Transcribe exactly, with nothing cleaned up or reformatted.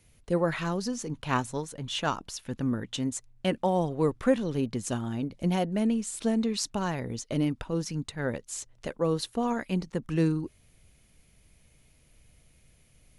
There were houses and castles and shops for the merchants, and all were prettily designed and had many slender spires and imposing turrets that rose far into the blue